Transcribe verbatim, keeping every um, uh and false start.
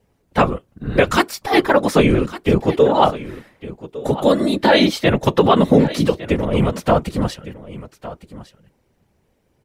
多分。勝ちたいからこそ言うっていうことは、ここに対しての言葉の本気度っていうのが今伝わってきましたよね。今伝わってきましたよね。